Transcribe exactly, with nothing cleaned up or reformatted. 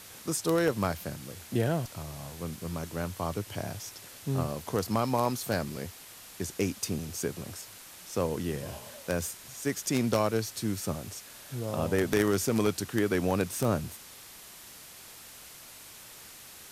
the story of my family. Yeah. Uh, when, when my grandfather passed, mm. uh, of course, my mom's family is eighteen siblings. So, yeah, that's sixteen daughters, two sons. No. Uh, they, they were similar to Kriya. They wanted sons.